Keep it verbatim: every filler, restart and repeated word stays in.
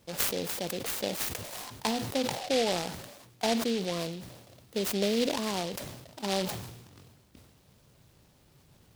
forces that exist. At the core, everyone is made out of